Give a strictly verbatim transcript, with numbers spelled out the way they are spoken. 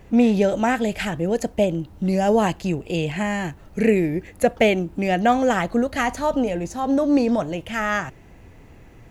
มีเยอะมากเลยค่ะไม่ว่าจะเป็นเนื้อวากิว เอ ห้า หรือจะเป็นเนื้อน่องลายคุณลูกค้าชอบเหนียวหรือชอบนุ่มมีหมดเลยค่ะ